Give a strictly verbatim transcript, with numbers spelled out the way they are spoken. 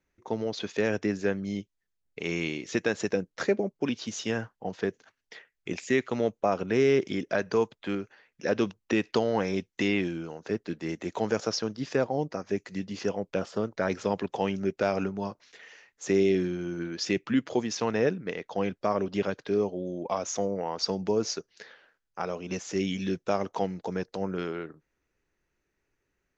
comment se faire des amis. Et c'est un, c'est un très bon politicien, en fait. Il sait comment parler, il adopte, il adopte des tons et des, euh, en fait, des, des conversations différentes avec des différentes personnes. Par exemple, quand il me parle, moi, c'est euh, c'est plus professionnel, mais quand il parle au directeur ou à son, à son boss, alors il essaie, il le parle comme, comme étant le,